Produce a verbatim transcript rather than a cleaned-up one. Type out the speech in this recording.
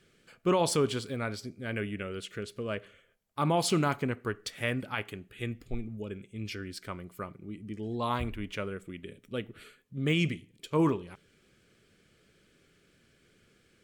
But also just, and I just, I know you know this, Chris, but like, I'm also not going to pretend I can pinpoint what an injury is coming from. We'd be lying to each other if we did. Like, maybe, totally.